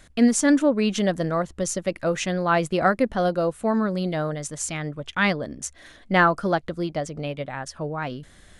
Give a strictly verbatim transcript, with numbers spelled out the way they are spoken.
In the central region of the North Pacific Ocean lies the archipelago formerly known as the Sandwich Islands, now collectively designated as Hawaii.